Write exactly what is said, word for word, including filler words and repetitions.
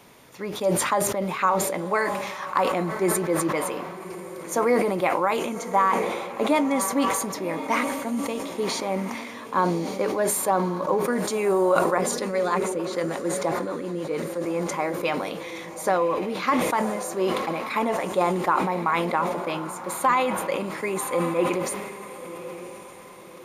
Three kids, husband, house, and work. I am busy, busy, busy. So we're gonna get right into that. Again this week, since we are back from vacation, um, it was some overdue rest and relaxation that was definitely needed for the entire family. So we had fun this week, and it kind of, again, got my mind off of things besides the increase in negative